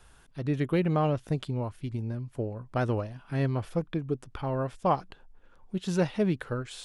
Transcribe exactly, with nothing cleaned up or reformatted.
I did a great amount of thinking while feeding them, for, by the way, I am afflicted with the power of thought, which is a heavy curse,